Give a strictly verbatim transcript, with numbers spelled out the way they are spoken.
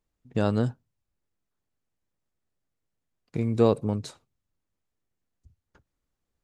Ja, ne? Gegen Dortmund.